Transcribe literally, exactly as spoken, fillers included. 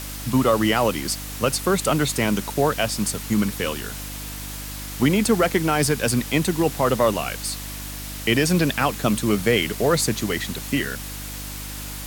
Buddha realities, let's first understand the core essence of human failure. We need to recognize it as an integral part of our lives. It isn't an outcome to evade or a situation to fear.